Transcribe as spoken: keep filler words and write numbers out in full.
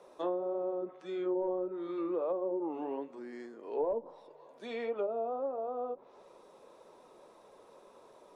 والأرض واختلاف